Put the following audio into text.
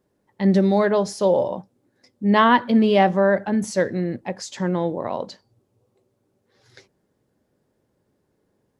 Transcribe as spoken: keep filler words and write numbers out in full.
and immortal soul, not in the ever uncertain external world.